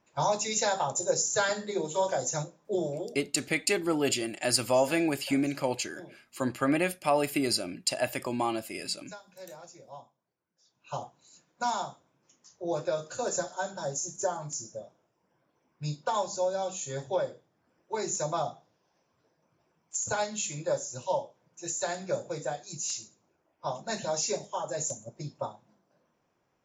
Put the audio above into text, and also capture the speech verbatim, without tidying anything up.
然后接下来把这个三，例如说改成五。It depicted religion as evolving with human culture, from primitive polytheism to ethical monotheism. 这样可以了解哦。好，那我的课程安排是这样子的，你到时候要学会为什么三旬的时候这三个会在一起。好，那条线画在什么地方？